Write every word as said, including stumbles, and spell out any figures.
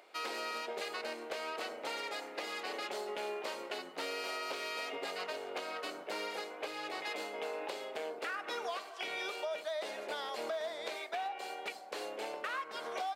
I've been watching you for days now, baby. I just love